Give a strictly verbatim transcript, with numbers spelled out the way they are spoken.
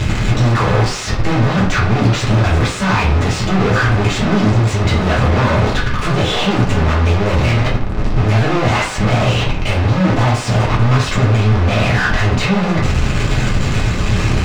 Eagles, they want to reach the other side of the sphere which leads into the other world, for they hate the one they live in. Nevertheless, they, and you also, must remain there until...